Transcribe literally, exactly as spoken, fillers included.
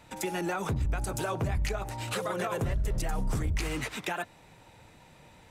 Feeling low, about to blow back up. Here I won't never let the doubt creep in. Gotta